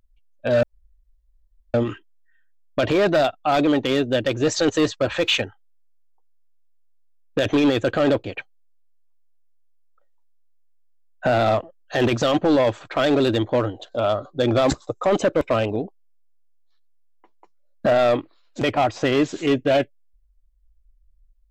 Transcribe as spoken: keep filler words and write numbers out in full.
Uh, um, but here the argument is that existence is perfection. That means it's a kind of gate. Uh, and the example of triangle is important. Uh, the example, the concept of triangle, um, Descartes says, is that